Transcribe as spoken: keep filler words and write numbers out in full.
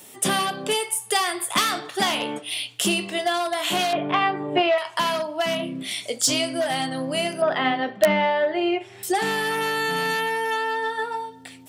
Top it, dance and play, keeping all the hate and fear away. A jiggle and a wiggle and a belly flop.